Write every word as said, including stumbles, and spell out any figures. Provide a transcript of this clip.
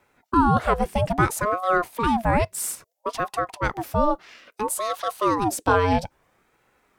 Or have a think about some of your favourites, which I've talked about before, and see if you feel inspired.